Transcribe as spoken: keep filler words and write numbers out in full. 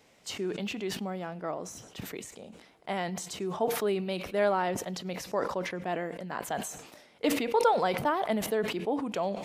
to introduce more young girls to free skiing and to hopefully make their lives and to make sport culture better in that sense. If people don't like that, and if there are people who don't